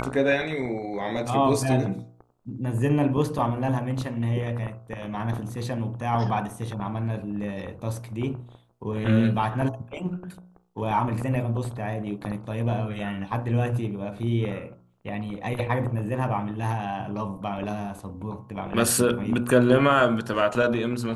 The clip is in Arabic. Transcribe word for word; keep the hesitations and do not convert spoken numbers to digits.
كده يعني، وعملت اه ريبوست كده. فعلا، نزلنا البوست وعملنا لها منشن ان هي كانت معانا في السيشن وبتاع، وبعد السيشن عملنا التاسك دي امم. وبعتنا لها اللينك، وعملت لنا بوست عادي، وكانت طيبة قوي يعني. لحد دلوقتي بيبقى في يعني اي حاجة بتنزلها بعمل لها لاف، بعمل لها سبورت، بعمل لها بس شير. بتكلمها، بتبعت لها دي امز